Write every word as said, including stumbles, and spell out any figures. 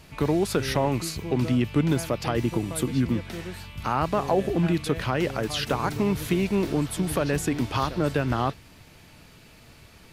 große Chance, um die Bündnisverteidigung zu üben, aber auch um die Türkei als starken, fähigen und zuverlässigen Partner der NATO